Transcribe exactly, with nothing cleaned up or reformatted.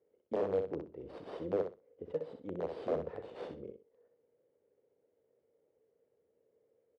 因的问题是什么，或者是因的心态是什么。